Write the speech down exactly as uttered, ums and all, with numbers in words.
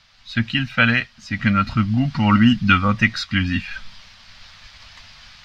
Ce qu'il fallait, c'est que notre goût pour lui devint exclusif.